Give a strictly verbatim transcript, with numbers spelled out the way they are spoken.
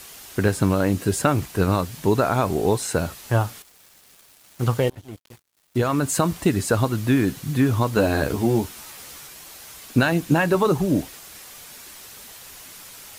For det som var intressant, det var at både jeg og Åse... Ja, men dere er litt like. Ja, men samtidig så hadde du... Du hadde hun... Nei, nei, da var det hun.